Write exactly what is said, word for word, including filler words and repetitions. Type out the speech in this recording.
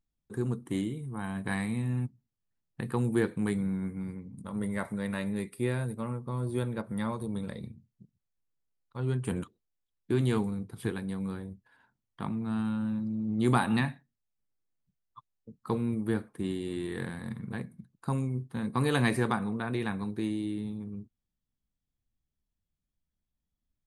thư một tí, và cái cái công việc mình mình gặp người này người kia thì có có duyên gặp nhau thì mình lại có duyên chuyển đổi. Chứ nhiều, thật sự là nhiều người trong ờ, như bạn nhé, công việc thì ờ, đấy, không có nghĩa là ngày xưa bạn cũng đã đi làm công ty.